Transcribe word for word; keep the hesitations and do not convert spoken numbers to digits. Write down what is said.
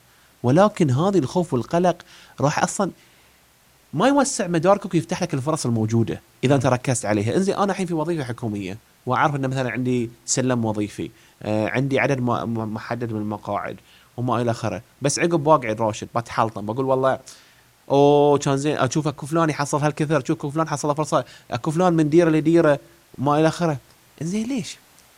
ولكن هذه الخوف والقلق راح أصلا ما يوسع مداركك ويفتح لك الفرص الموجودة إذا أنت ركزت عليها. إنزين أنا الحين في وظيفة حكومية وأعرف أن مثلا عندي سلم وظيفي، آه عندي عدد محدد من المقاعد وما إلى آخره، بس عقب واقعد راشد بتحلطم بقول والله أوه كان زين أشوف أكو فلان يحصل هالكثر، أشوف أكو فلان حصل فرصة، أكو فلان من ديرة لديرة ما إلى آخره. إنزين ليش؟